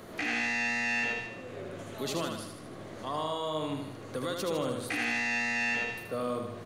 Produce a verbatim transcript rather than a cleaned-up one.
Which ones? Um, the retro ones. The